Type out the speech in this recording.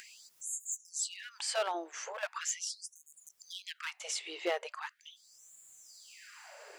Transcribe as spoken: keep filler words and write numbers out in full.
Selon vous, le processus n'a pas été suivi adéquatement.